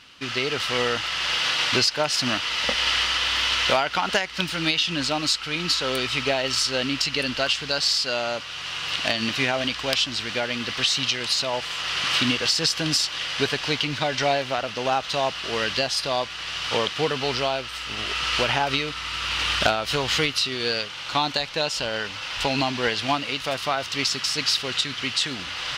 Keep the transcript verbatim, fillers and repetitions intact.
Data for this customer. So our contact information is on the screen, so if you guys uh, need to get in touch with us uh, and if you have any questions regarding the procedure itself, if you need assistance with a clicking hard drive out of the laptop or a desktop or a portable drive, what have you, uh, feel free to uh, contact us. Our phone number is one eight five five, three six six, four two three two.